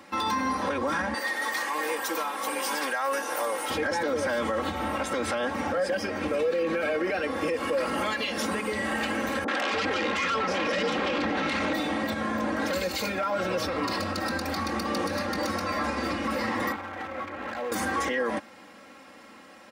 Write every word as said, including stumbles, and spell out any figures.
Wait, what happened? two dollars and twenty-two cents. Oh, shit. That's still the same, bro. That's still the same. Right? That's it. No, it ain't nothing. We got to hit for a hundred, nigga. Turn this twenty dollars into something. That was terrible.